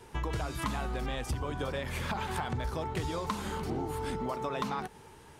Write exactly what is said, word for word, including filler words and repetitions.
Cobra al final de mes y voy de oreja, mejor que yo. Uf, guardo la imagen.